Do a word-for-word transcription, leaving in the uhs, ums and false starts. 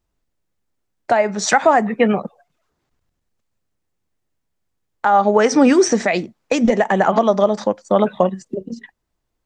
طيب اشرحه هديك النقطة. اه هو اسمه يوسف عيد. ايه ده؟ لا لا، غلط غلط خالص، غلط خالص، مفيش.